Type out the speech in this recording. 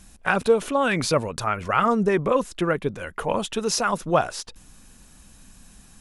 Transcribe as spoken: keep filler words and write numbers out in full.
After flying several times round, they both directed their course to the southwest.